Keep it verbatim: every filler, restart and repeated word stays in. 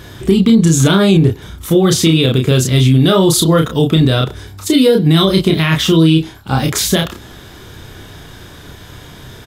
They've been designed for Cydia because, as you know, Sork opened up Cydia. Now it can actually uh, accept